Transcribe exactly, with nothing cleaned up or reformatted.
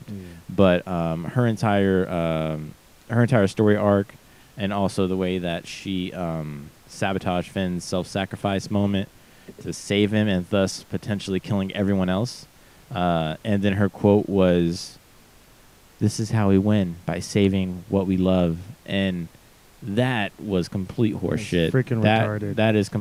Mm. But um, her entire um, her entire story arc, and also the way that she um, sabotaged Finn's self-sacrifice moment to save him, and thus potentially killing everyone else. Uh, and then her quote was, "This is how we win, by saving what we love." And that was complete horseshit. Freaking retarded. That is. Com-